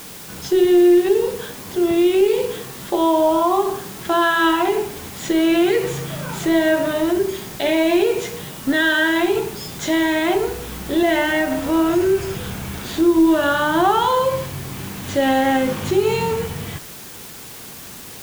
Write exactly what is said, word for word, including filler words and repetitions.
two, three, four, five, six, seven, eight, nine, ten, eleven, twelve, thirteen,